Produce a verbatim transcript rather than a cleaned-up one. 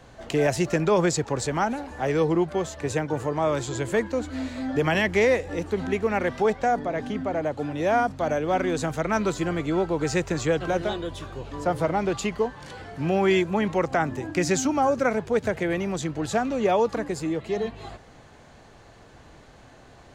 que asisten dos veces por semana. Hay dos grupos que se han conformado de esos efectos, de manera que esto implica una respuesta para aquí, para la comunidad, para el barrio de San Fernando, si no me equivoco, que es este en Ciudad del Plata. San Fernando Chico. San Fernando Chico, muy, muy importante, que se suma a otras respuestas que venimos impulsando y a otras que, si Dios quiere,